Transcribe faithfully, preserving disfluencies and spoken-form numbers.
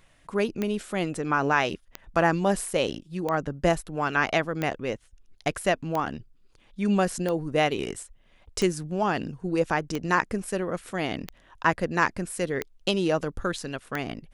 great many friends in my life, but I must say you are the best one I ever met with, except one. You must know who that is. 'Tis one who, if I did not consider a friend, I could not consider any other person a friend.